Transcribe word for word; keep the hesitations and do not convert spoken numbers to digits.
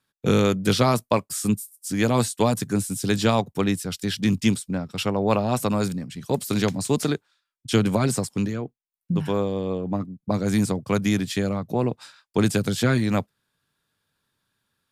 deja parcă sunt, erau situații când se înțelegeau cu poliția, știi, și din timp spunea că așa la ora asta noi venim și hop, strângeau măsuțele, duceau de vale, se ascundeau după da. magazin sau clădiri ce era acolo, poliția trecea,